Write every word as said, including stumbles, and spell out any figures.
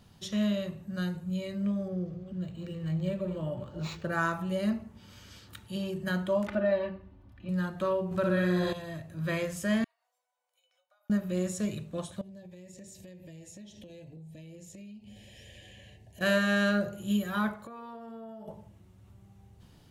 na njenu ili na njegovo zdravlje i na dobre i na dobre veze, ljubavne veze i poslovne veze, sve veze što je u vezi. E, I ako